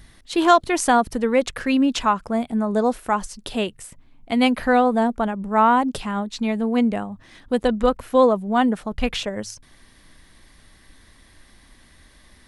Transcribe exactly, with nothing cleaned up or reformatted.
She helped herself to the rich creamy chocolate and the little frosted cakes, and then curled up on a broad couch near the window with a book full of wonderful pictures.